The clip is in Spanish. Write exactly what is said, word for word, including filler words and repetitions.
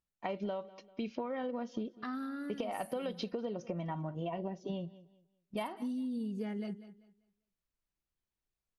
I've loved before, algo así. De que Ah, a todos los sí. chicos de los que me enamoré, algo así. ¿Ya? Sí, ya la,